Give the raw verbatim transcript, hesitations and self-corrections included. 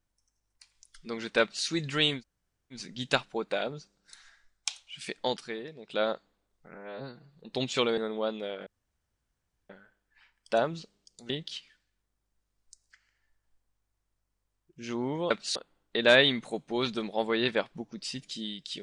Donc je tape Sweet Dreams Guitar Pro Tabs. Je fais entrer. Donc là, voilà, on tombe sur le Menon One euh, euh, Tabs. Clic. J'ouvre. Et là, il me propose de me renvoyer vers beaucoup de sites qui, qui